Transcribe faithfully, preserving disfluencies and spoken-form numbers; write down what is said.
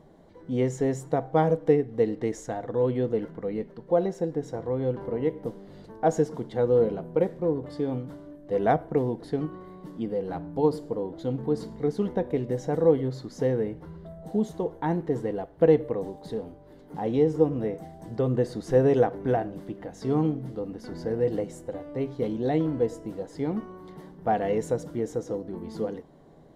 Y es esta parte del desarrollo del proyecto. ¿Cuál es el desarrollo del proyecto? Has escuchado de la preproducción, de la producción y de la postproducción. Pues resulta que el desarrollo sucede justo antes de la preproducción. Ahí es donde, donde sucede la planificación, donde sucede la estrategia y la investigación para esas piezas audiovisuales.